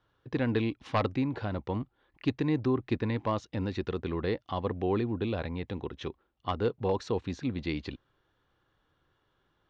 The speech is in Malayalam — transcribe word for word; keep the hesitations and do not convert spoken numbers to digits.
രണ്ടായിരത്തി രണ്ടിൽ ഫർദീൻ ഖാനൊപ്പം കിത്നെ ദൂർ കിത്നെ പാസ് എന്ന ചിത്രത്തിലൂടെ അവർ ബോളിവുഡിൽ അരങ്ങേറ്റം കുറിച്ചു, അത് ബോക്സ് ഓഫീസിൽ വിജയിച്ചില്ല.